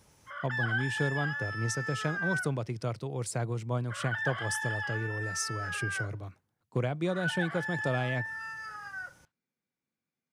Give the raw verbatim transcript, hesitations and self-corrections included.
Abban a műsorban természetesen a most szombatig tartó országos bajnokság tapasztalatairól lesz szó elsősorban. Korábbi adásainkat megtalálják